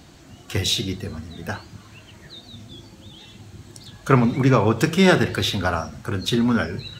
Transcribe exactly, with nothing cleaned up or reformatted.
계시기 때문입니다. 그러면 우리가 어떻게 해야 될 것인가라는 그런 질문을